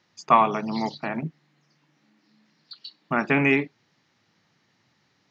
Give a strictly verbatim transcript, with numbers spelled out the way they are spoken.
install ហើយខ្ញុំមក fan នេះបាទអញ្ចឹងនេះ